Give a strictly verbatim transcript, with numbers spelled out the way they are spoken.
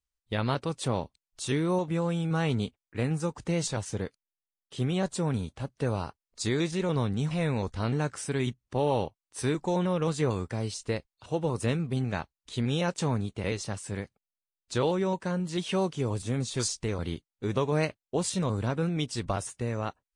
大和町、中央病院前に連続停車する。君谷町に至っては、十字路のに辺を短絡する一方、通行の路地を迂回して、ほぼ全便が君谷町に停車する。常用漢字表記を遵守しており、宇土越、忍野裏分道バス停は、